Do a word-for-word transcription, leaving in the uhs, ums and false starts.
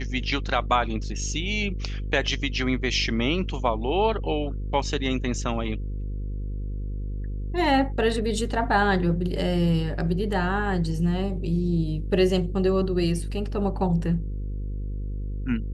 dividir o trabalho entre si, para dividir o investimento, o valor, ou qual seria a intenção aí? É, para dividir trabalho, habili- é, habilidades, né? E, por exemplo, quando eu adoeço, quem que toma conta? Hum.